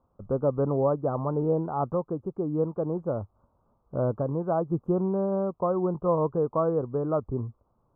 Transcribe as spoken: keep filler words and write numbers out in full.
Peka ben wo jamon yen atoke chike yen kanisa. Uh, kanisa achi chen uh, koi winto ke koi erbe latin.